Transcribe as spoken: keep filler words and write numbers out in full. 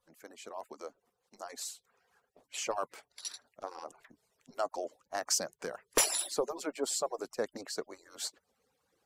and finish it off with a nice, sharp uh, knuckle accent there. So those are just some of the techniques that we use